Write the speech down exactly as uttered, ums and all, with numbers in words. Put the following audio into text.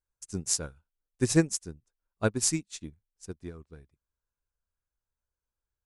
instant, sir. This instant, I beseech you, said the old lady.